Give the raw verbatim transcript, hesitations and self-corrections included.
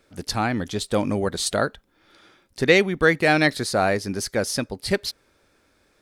the time, or just don't know where to start? Today we break down exercise and discuss simple tips